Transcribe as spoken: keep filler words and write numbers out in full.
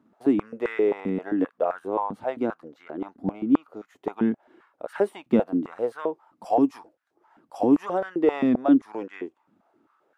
임대를 놔서 살게 하든지 아니면 본인이 그 주택을 살 수 있게 하든지 해서 거주, 거주하는 데만 주로 이제